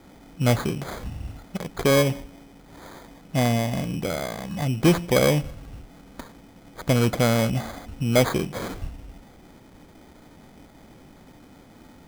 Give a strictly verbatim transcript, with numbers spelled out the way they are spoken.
message. Okay, and um, on display it's going to return message.